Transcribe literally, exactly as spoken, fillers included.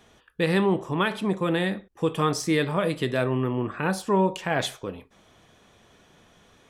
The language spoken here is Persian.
به همون کمک میکنه پتانسیل هایی که درونمون هست رو کشف کنیم.